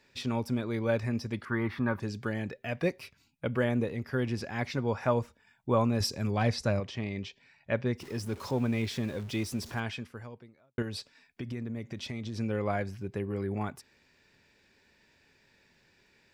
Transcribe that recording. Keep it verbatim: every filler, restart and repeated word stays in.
ultimately led him to the creation of his brand Epic, a brand that encourages actionable health, wellness, and lifestyle change. Epic is the culmination of Jason's passion for helping others begin to make the changes in their lives that they really want.